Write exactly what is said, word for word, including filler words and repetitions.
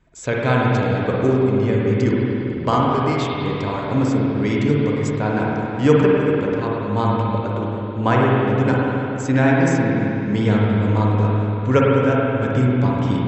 ꯁꯔꯀꯥꯔꯅ ꯆꯂꯥꯏꯕ all India radio, Bangladesh Betar ꯑꯃꯁꯨꯡ ꯔꯦꯗꯤꯑꯣ ꯄꯥꯀꯤꯁꯇꯥꯟꯅ ꯌꯣꯛꯈꯠꯄꯒꯤ ꯄꯊꯥꯞ ꯃꯥꯡꯈꯤꯕ ꯑꯗꯨ ꯃꯥꯌꯣꯛꯅꯗꯨꯅ ꯁꯤꯟꯅꯥꯏꯕꯁꯤꯡꯕꯨ ꯃꯤꯌꯥꯝꯒꯤ ꯃꯃꯥꯡꯗ ꯄꯨꯔꯛꯄꯗ ꯃꯇꯦꯡ ꯄꯥꯡꯈꯤ꯫